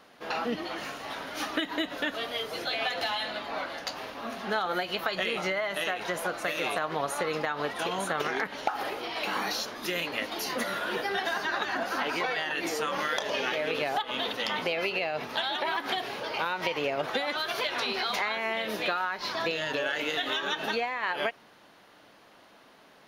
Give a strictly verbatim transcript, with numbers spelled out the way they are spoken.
It's like that guy in the corner. No, like if I do hey, this, hey, that just looks like hey. It's Elmo sitting down with Kate Summer. Gosh dang it. I get mad at Summer and I do the same thing. There we go. On video. Almost hit me. Almost and hit me. Gosh dang yeah, it. Did I get you? Yeah. Right.